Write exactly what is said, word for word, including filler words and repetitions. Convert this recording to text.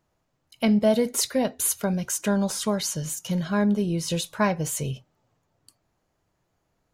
Embedded scripts from external sources can harm the user's privacy.